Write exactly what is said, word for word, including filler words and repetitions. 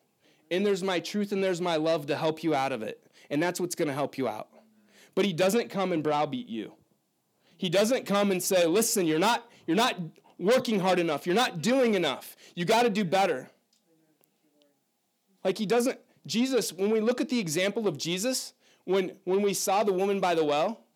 And there's my truth and there's my love to help you out of it. And that's what's going to help you out. But he doesn't come and browbeat you. He doesn't come and say, listen, you're not, you're not working hard enough. You're not doing enough. You got to do better. Like he doesn't, Jesus, when we look at the example of Jesus, when, when we saw the woman by the well,